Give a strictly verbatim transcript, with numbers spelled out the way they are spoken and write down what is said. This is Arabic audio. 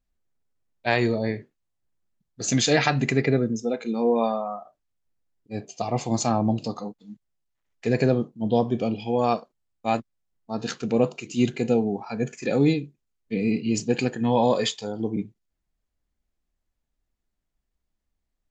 ايوه ايوه. بس مش اي حد كده كده بالنسبه لك اللي هو تتعرفه مثلا على مامتك او كده كده. الموضوع بيبقى اللي هو بعد بعد اختبارات كتير كده وحاجات كتير قوي يثبت لك ان هو اه قشطه يلا بينا.